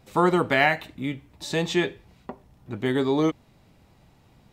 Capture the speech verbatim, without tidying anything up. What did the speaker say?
Further back you cinch it, the bigger the loop.